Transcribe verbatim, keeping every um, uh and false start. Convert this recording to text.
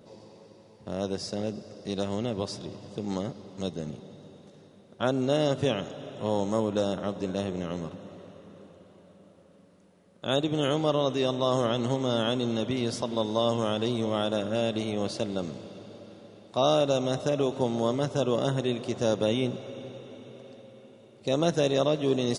هذا السند إلى هنا بصري ثم مدني. عن نافع وهو مولى عبد الله بن عمر عن ابن عمر رضي الله عنهما عن النبي صلى الله عليه وعلى آله وسلم قال: مثلكم ومثل أهل الكتابين كمثل رجل